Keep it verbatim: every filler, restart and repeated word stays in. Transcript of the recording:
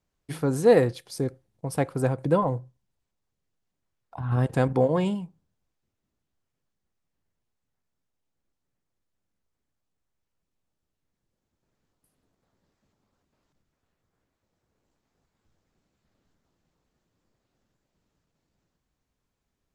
fazer? Tipo, você consegue fazer rapidão? Ah, então é bom, hein?